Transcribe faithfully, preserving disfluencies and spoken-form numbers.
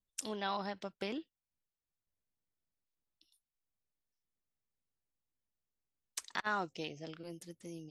una hoja de papel. Ah, ok, es algo de entretenimiento.